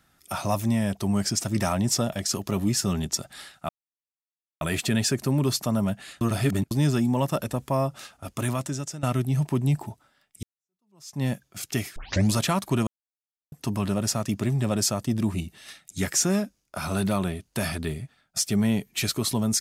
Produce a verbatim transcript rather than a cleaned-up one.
a hlavně tomu, jak se staví dálnice a jak se opravují silnice. A ale ještě než se k tomu dostaneme, mě zajímala ta etapa privatizace národního podniku. Vlastně v těch v začátku, to byl devadesátý první, devadesátý druhý Jak se hledali tehdy s těmi československými